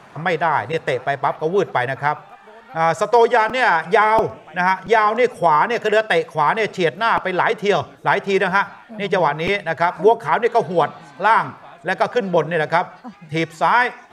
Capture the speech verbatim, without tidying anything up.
ไม่ได้เนี่ยเตะไปปั๊บก็วืดไปนะครับสโตยานเนี่ยยาวนะฮะยาวเนี่ยขวาเนี่ยคือเตะขวาเนี่ยเฉียดหน้าไปหลายเที่ยวหลายทีนะฮะนี่จังหวะนี้นะครับบัวขาวเนี่ยก็หวดล่างแล้วก็ขึ้นบนนี่แหละครับถีบซ้าย